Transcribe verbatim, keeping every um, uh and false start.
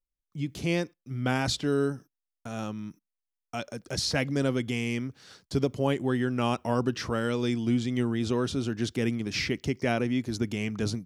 you can't master um, a, a segment of a game to the point where you're not arbitrarily losing your resources or just getting the shit kicked out of you because the game doesn't